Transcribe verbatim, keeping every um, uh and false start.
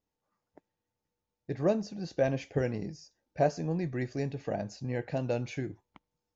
It runs through the Spanish Pyrenees, passing only briefly into France near Candanchu.